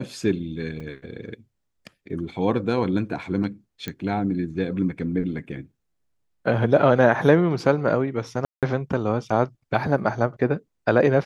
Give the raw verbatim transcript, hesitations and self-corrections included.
نفس ال- الحوار ده، ولا انت احلامك شكلها عامل ازاي قبل ما اكمل لك يعني؟ أه لا، انا احلامي مسالمه قوي، بس انا عارف انت اللي هو ساعات بحلم احلام كده الاقي